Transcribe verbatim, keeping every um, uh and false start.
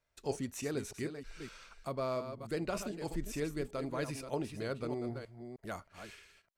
Offizielles gibt. Aber wenn das nicht offiziell wird, dann weiß ich es auch nicht mehr. Dann, ja,